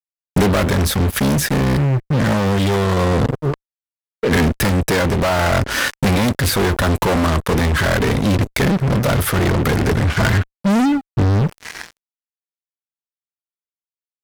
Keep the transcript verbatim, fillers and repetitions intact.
debaten som finns, och jag tänkte att det var enkelt så jag kan komma på den här yrket, och därför jag väljer den här. Mm. Mm.